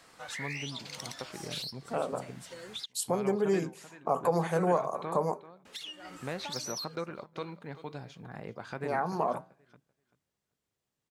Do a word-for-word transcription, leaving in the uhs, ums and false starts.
عثمان ديمبلي اعتقد يعني ممكن لا عثمان لا ديمبلي. ما هو عثمان لو خد ديمبلي ال... خد ال... بس ارقامه لو خد دوري حلوه، الابطال ارقامه. ماشي، بس لو خد دوري الابطال ممكن ياخدها عشان هيبقى خد يا ال... عم خد أر-